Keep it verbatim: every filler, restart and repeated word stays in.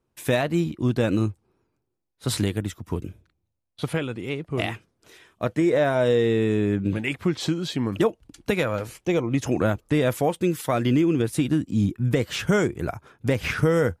færdiguddannet, så slækker de sgu på den. Så falder de af på ja. den? Og det er... Øh... Men ikke politiet, Simon? Jo, det kan, jeg, det kan du lige tro, det er. Det er forskning fra Linné Universitetet i Växjö, eller Växjö,